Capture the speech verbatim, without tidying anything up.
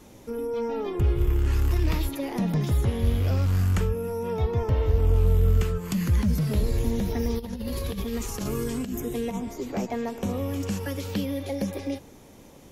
Right on my poems for the few that looked at me.